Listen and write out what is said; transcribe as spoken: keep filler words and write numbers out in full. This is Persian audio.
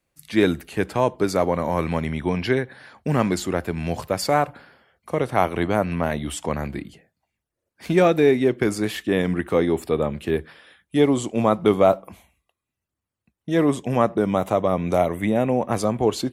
جلد کتاب به زبان آلمانی می گنجه، اونم به صورت مختصر، کار تقریباً مایوس کننده ایه. یاد یه پزشک امریکایی افتادم که یه روز اومد به و... یه روز اومد به مطبم در وین و ازم پرسید